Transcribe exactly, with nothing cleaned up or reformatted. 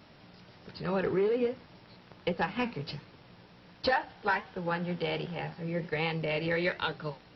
But you know what it really is? It's a handkerchief. Just like the one your daddy has, or your granddaddy, or your uncle.